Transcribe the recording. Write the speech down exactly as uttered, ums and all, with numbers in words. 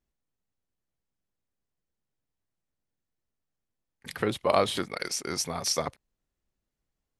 Chris Bosh is, is, is not stopping.